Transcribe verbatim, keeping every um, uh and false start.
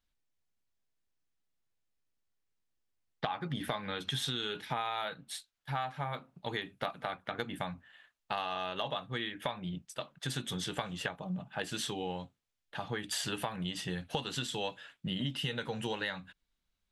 打个比方呢，就是他他他，OK，打打打个比方啊、老板会放你早，就是准时放你下班吗？还是说他会迟放你一些，或者是说你一天的工作量